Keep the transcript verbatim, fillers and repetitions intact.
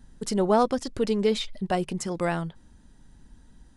Put in a well-buttered pudding dish and bake until brown.